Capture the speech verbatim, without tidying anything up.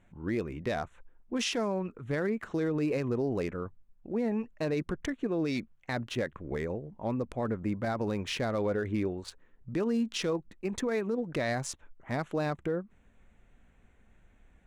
really deaf, was shown very clearly a little later when, at a particularly abject wail on the part of the babbling shadow at her heels, Billy choked into a little gasp, half laughter,